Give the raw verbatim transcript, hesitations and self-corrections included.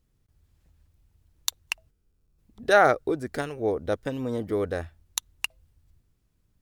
Da a odzi kan wɔ dapɛn mu nye dwoowda.